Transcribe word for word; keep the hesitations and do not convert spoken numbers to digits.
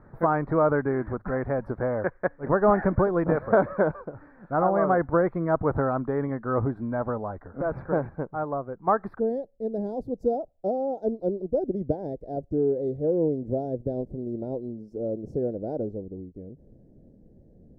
find two other dudes with great heads of hair. Like, we're going completely different. Not only am I breaking up with her, I'm dating a girl who's never like her. That's great. I love it. Marcus Grant in the house. What's up? Uh, I'm, I'm glad to be back after a harrowing drive down from the mountains uh, in the Sierra Nevadas over the weekend.